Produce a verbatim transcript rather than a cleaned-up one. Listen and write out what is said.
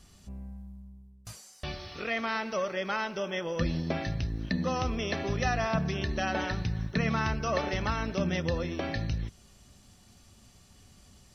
Remando, remando me voy, con mi curiara pintada. Remando, remando me voy.